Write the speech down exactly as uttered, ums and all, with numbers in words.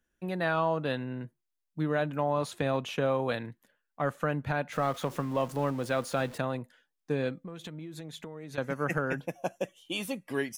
hanging out, and we were at an All Else Failed show, and our friend Pat Troxel from Lovelorn was outside telling the most amusing stories I've ever heard. He's a great